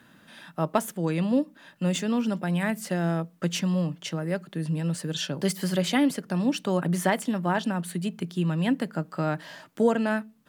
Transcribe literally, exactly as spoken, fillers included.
по-своему, но еще нужно понять, почему человек эту измену совершил. То есть возвращаемся к тому, что обязательно важно обсудить такие моменты, как порно,